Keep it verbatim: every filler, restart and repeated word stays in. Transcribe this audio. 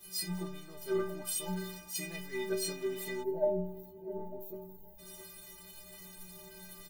cinco kilos de recursos sin acreditación de origen legal.